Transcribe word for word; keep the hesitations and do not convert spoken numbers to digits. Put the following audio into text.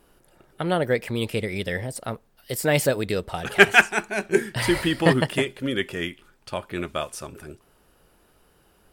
I'm not a great communicator either. It's, um, it's nice that we do a podcast. Two people who can't communicate talking about something.